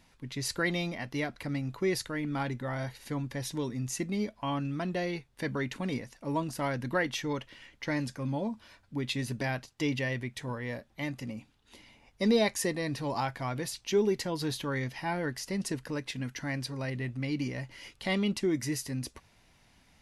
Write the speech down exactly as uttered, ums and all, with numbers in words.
which is screening at the upcoming Queer Screen Mardi Gras Film Festival in Sydney on Monday, February twentieth, alongside the great short Trans Glamour, which is about D J Victoria Anthony. In The Accidental Archivist, Julie tells her story of how her extensive collection of trans-related media came into existence